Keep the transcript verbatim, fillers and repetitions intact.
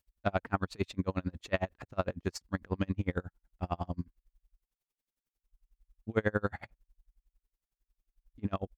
uh, conversation going in the chat, I thought I'd just sprinkle them in here. Um, where, you know,